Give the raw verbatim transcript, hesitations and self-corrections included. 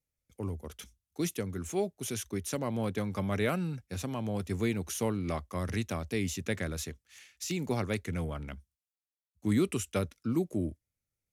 olukord. Kusti on küll fookuses, kuid samamoodi on ka Marianne ja samamoodi võinuks olla ka rida teisi tegelasi. Siinkohal väike nõuanne. Kui jutustad lugu